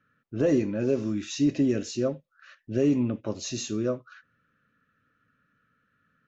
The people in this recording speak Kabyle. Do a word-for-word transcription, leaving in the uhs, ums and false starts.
Dayen adabu yefsi tiyersi, dayen newweḍ s isuya.